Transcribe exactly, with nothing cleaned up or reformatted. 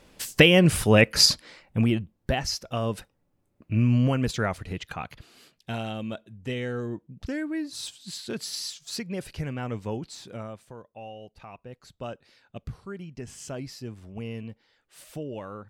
fan flicks, and we had best of one Mister Alfred Hitchcock. Um, there, there was a significant amount of votes uh, for all topics, but a pretty decisive win for